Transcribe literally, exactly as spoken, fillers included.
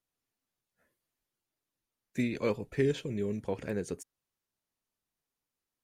Die Europäische Union braucht eine Sozialpolitik.